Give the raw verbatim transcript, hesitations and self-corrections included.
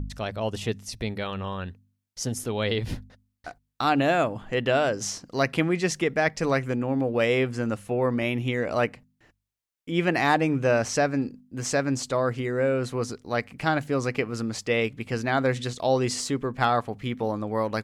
It's like all the shit that's been going on since the wave. I know, it does. Like, can we just get back to, like, the normal waves and the four main hero? Like, even adding the seven the seven star heroes was, like, it kind of feels like it was a mistake, because now there's just all these super powerful people in the world. Like,